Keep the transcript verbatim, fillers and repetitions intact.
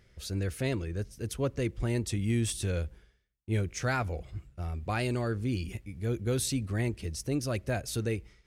and their family. That's that's what they plan to use to, you know, travel, um, buy an R V, go go see grandkids, things like that. So they